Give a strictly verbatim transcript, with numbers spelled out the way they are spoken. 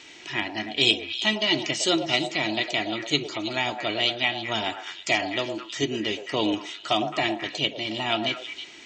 ผ่านั่นเองทางด้านกระทรวงแผนการและการลงทุนของลาวก็รายงานว่าการลงทุนโดยตรงของต่างประเทศในลาวใน